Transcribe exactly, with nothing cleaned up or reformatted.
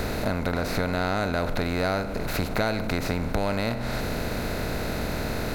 en relación a la austeridad fiscal que se impone